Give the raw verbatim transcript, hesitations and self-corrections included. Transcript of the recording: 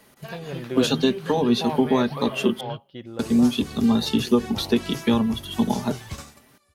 Kui sa teed proovi seal kogu aeg katsud midagi muusitama, siis lõpuks tekibki armastus omavahel.